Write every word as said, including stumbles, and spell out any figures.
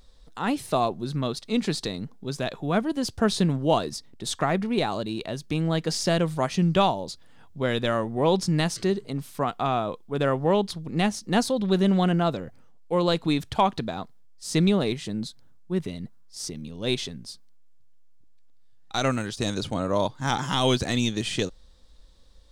I thought was most interesting was that whoever this person was described reality as being like a set of Russian dolls, where there are worlds nested in front, uh, where there are worlds nest- nestled within one another, or like we've talked about, simulations within simulations. I don't understand this one at all. How how is any of this shit?